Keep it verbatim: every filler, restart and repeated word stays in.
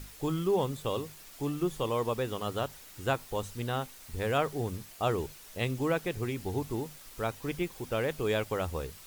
কুল্লু অঞ্চল কুল্লু শ্বলৰ বাবে জনাজাত, যাক পশ্মিনা, ভেড়াৰ ঊণ আৰু এংগোৰাকে ধৰি বহুতো প্ৰাকৃতিক সূতাৰে তৈয়াৰ কৰা হয়।